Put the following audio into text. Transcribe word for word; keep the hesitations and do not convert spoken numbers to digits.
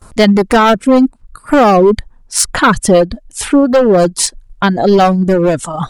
Then the gathering crowd scattered through the woods and along the river.